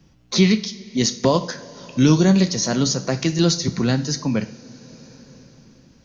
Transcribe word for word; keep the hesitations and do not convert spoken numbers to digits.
Kirk y Spock logran rechazar los ataques de los tripulantes convertidos.